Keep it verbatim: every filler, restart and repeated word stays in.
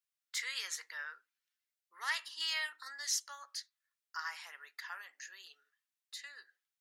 Two years ago, right here on the spot, I had a recurrent dream, too.